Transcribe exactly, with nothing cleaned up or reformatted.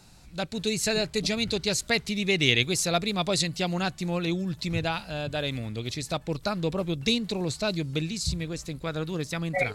dal punto di vista dell'atteggiamento ti aspetti di vedere? Questa è la prima, poi sentiamo un attimo le ultime da, eh, da Raimondo, che ci sta portando proprio dentro lo stadio, bellissime queste inquadrature, stiamo entrando.